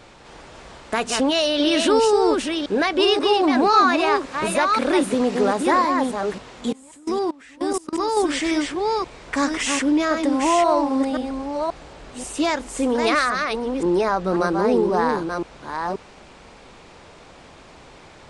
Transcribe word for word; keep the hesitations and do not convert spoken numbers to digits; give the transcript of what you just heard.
Точнее, лежу на берегу моря с закрытыми глазами и слушаю, слушаю, как шумят волны. Сердце меня не обмануло.